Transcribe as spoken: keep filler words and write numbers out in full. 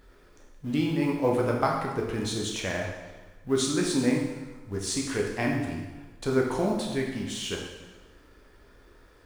Leaning over the back of the prince's chair, was listening, with secret envy, to the Conte de Guiche.